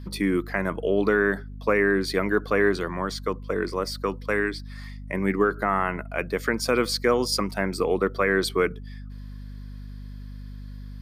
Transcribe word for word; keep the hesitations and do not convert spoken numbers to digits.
to kind of older players, younger players, or more skilled players, less skilled players. And we'd work on a different set of skills. Sometimes the older players would